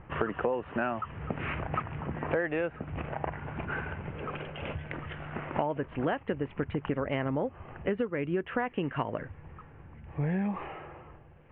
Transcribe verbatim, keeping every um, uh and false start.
Pretty close now. There it is. All that's left of this particular animal is a radio tracking collar. Well,